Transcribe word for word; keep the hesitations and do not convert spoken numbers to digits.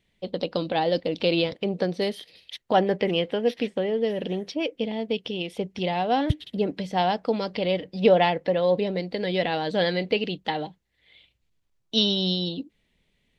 Eso te compraba lo que él quería. Entonces, cuando tenía estos episodios de berrinche, era de que se tiraba y empezaba como a querer llorar, pero obviamente no lloraba, solamente gritaba. Y